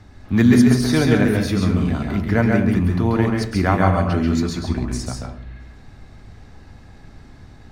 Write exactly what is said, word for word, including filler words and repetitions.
Nell'espressione della fisionomia il grande inventore spirava una gioiosa sicurezza.